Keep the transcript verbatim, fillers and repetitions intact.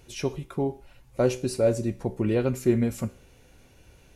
Shōchiku beispielsweise die populären Filme von